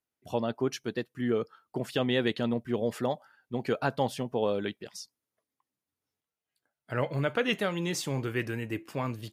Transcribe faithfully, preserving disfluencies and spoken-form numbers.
prendre un coach peut-être plus euh, confirmé avec un nom plus ronflant. Donc euh, attention pour euh, Lloyd Pierce. Alors, on n'a pas déterminé si on devait donner des points de